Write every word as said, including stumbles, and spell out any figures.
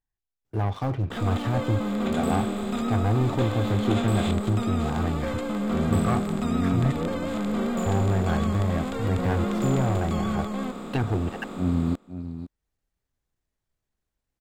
เราเข้าถึงธรรมชาติจริงแต่ว่าก่อนหน้านี้คนเขาใช้ชีวิตกันแบบนี้จริงๆนะอะไรเงี้ยครับมันก็ทำให้มองหลายๆแบบในการเที่ยวอะไรเงี้ยครับแต่ผมแนะนำ อืมอืม